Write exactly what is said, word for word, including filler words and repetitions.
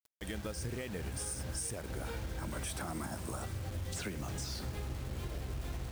Legendos treneris serga. How much time I have left? Three months.